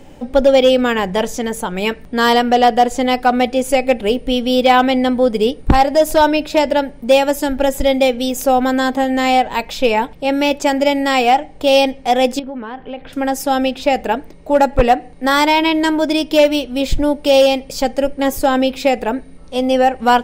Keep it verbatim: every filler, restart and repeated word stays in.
മുപ്പത് വരെയുമാണ് ദർശന സമയം. നാലമ്പല ദർശന committee secretary P V Raman Namboothiri, Bharathaswami ക്ഷേത്രം Devaswom president V Somanathan Nair Akshaya, M A Chandran Nair, K N Rajikumar, Lakshmanaswami ക്ഷേത്രം കുടപ്പുലം, Narayanan Namboothiri, K V Vishnu, K N Shatrughnaswami ക്ഷേത്രം എന്നിവർ